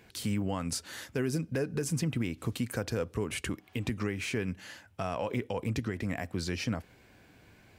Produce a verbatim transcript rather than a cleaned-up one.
key ones. There isn't there doesn't seem to be a cookie cutter approach to integration uh, or or integrating an acquisition of